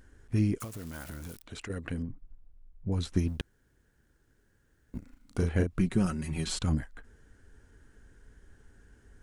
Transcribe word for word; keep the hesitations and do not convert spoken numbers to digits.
The other matter that disturbed him was the d- that had begun in his stomach.